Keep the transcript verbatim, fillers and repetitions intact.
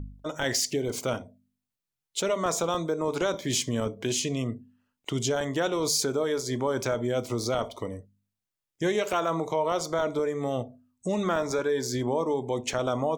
عکس گرفتن. چرا مثلا به ندرت پیش میاد بشینیم تو جنگل و صدای زیبای طبیعت رو ضبط کنیم، یا یه قلم و کاغذ برداریم و اون منظره زیبا رو با کلمات